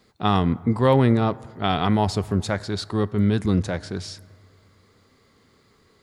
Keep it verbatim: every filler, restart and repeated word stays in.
Um, growing up, uh, I'm also from Texas, grew up in Midland, Texas.